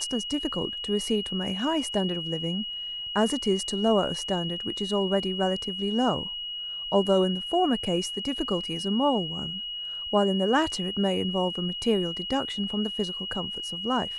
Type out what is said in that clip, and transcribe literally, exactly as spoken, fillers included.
just as difficult to recede from a high standard of living as it is to lower a standard which is already relatively low, although in the former case the difficulty is a moral one, while in the latter it may involve a material deduction from the physical comforts of life.